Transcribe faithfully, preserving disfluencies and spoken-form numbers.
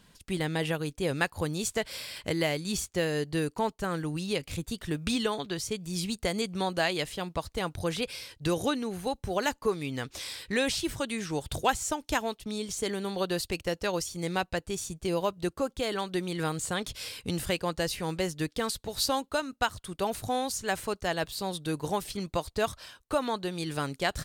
Puis la majorité macroniste, la liste de Quentin Louis critique le bilan de ses dix-huit années de mandat et affirme porter un projet de renouveau pour la commune. Le chiffre du jour, trois cent quarante mille, c'est le nombre de spectateurs au cinéma Pathé Cité Europe de Coquelles en deux mille vingt-cinq. Une fréquentation en baisse de quinze pour cent comme partout en France. La faute à l'absence de grands films porteurs comme en deux mille vingt-quatre.